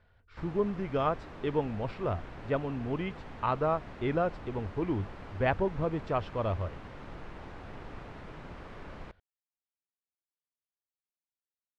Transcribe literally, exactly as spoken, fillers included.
সুগন্ধি গাছ এবং মশলা যেমন মরিচ, আদা, এলাচ এবং হলুদ ব্যাপকভাবে চাষ করা হয়।